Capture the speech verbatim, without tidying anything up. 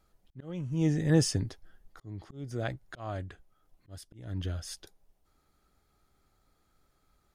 knowing he is innocent, concludes that God must be unjust.